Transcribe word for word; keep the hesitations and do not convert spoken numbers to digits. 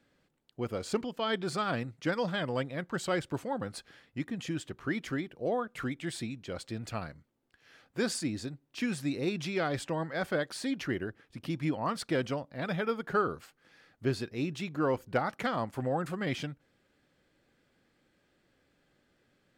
With a simplified design, gentle handling, and precise performance, you can choose to pre-treat or treat your seed just in time. This season, choose the A G I Storm F X seed treater to keep you on schedule and ahead of the curve. Visit A G growth dot com for more information.